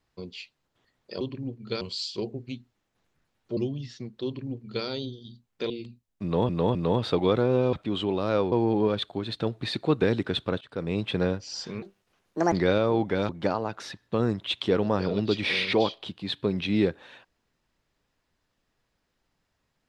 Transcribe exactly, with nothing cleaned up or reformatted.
É todo lugar, soco que polui em todo lugar e tele- No, no, nossa, agora que usou lá, o- as coisas estão psicodélicas praticamente, né? sim, Numa Ga- O Ga- o Galaxy Punch, que era uma onda Galaxy de Punch. choque que expandia.